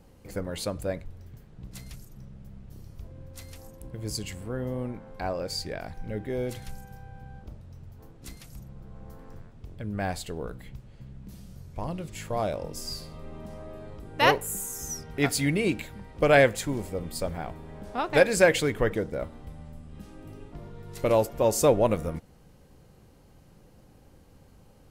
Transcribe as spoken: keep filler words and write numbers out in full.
them or something. Visage of Rune, Alice, yeah, no good. And Masterwork. Bond of Trials. That's... Well, it's unique, but I have two of them somehow. Okay. That is actually quite good, though. But I'll, I'll sell one of them.